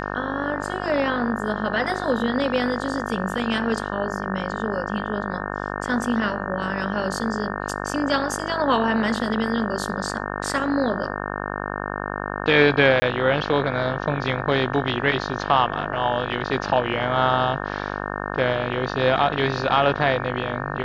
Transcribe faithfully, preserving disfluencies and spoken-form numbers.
啊，这个样子，好吧。但是我觉得那边的就是景色应该会超级美，就是我听说什么像青海湖啊，然后还有甚至新疆，新疆的话我还蛮喜欢那边的那个什么沙沙漠的。对对对，有人说可能风景会不比瑞士差嘛，然后有一些草原啊，对，有一些阿，尤其是阿勒泰那边